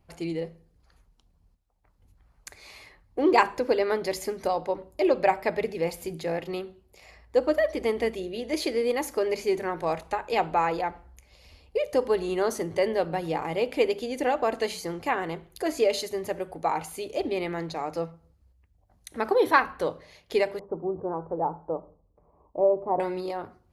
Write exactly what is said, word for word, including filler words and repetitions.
farti ridere. Un gatto vuole mangiarsi un topo e lo bracca per diversi giorni. Dopo tanti tentativi decide di nascondersi dietro una porta e abbaia. Il topolino, sentendo abbaiare, crede che dietro la porta ci sia un cane, così esce senza preoccuparsi e viene mangiato. Ma come hai fatto? Chiede a questo punto un altro gatto. Eh, caro mio,